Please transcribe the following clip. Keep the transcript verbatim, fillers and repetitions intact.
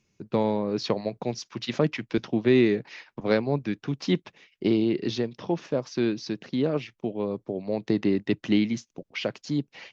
dans, sur mon compte Spotify, tu peux trouver vraiment de tout type. Et j'aime trop faire ce, ce triage pour, euh, pour monter des, des playlists pour chaque type.